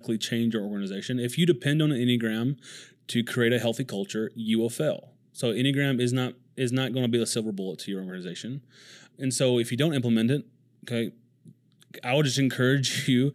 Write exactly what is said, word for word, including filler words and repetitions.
change your organization. If you depend on an Enneagram to create a healthy culture, you will fail. So Enneagram is not is not going to be the silver bullet to your organization. And so if you don't implement it, okay, I would just encourage you